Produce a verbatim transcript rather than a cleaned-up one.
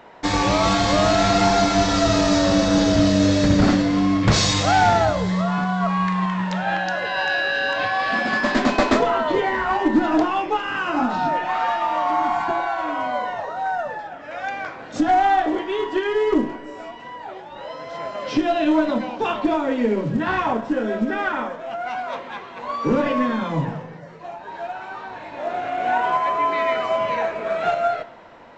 Chili, where the fuck are you? Now, Chili, now! Right now.